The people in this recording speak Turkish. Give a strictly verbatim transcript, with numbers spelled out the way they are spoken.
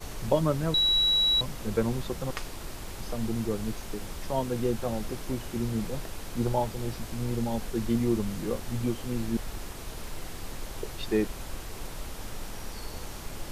Bana ne ben onu satın sen bunu görmek isterim. Şu anda G T altı full sürümüyle yirmi altı Mayıs iki bin yirmi altıda geliyorum diyor. Videosunu izliyor. İşte